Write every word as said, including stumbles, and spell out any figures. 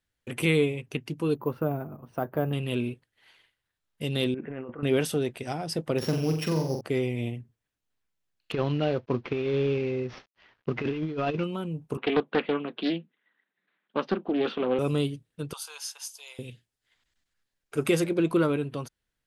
ver qué, qué tipo de cosa sacan en el, en el, en el otro universo, de que, ah, se parecen mucho, o que, qué onda, por qué, es- por qué revivió Iron Man, por qué lo trajeron aquí. Va a estar curioso, la verdad, me, entonces, este, creo que ya sé qué película ver entonces.